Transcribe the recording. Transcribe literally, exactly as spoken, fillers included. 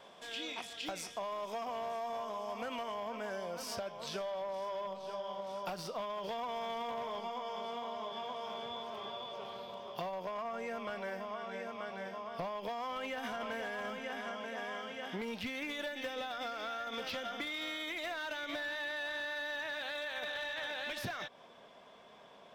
از آقا امام سجاد، از آقا آقای منه، آقای همه، میگیره دلم که بی